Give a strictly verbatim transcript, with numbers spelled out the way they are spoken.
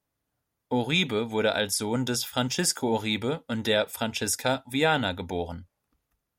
Uribe wurde als Sohn des Francisco Uribe und der Francisca Viana geboren.